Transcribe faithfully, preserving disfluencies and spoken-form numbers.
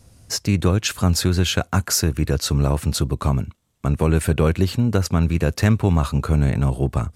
ist die deutsch-französische Achse wieder zum Laufen zu bekommen. Man wolle verdeutlichen, dass man wieder Tempo machen könne in Europa.